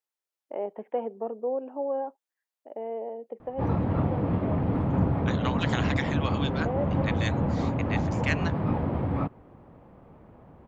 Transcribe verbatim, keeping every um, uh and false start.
آآ تجتهد برضه اللي هو آآ تجتهد إن أنت مثلًا أيوه، أنا أقول لك على حاجة حلوة أوي بقى، آآ إن ال إن في الجنة